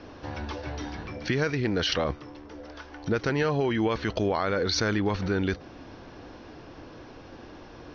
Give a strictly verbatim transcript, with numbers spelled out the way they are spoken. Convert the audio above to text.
في هذه النشرة: نتنياهو يوافق على إرسال وفد للطيران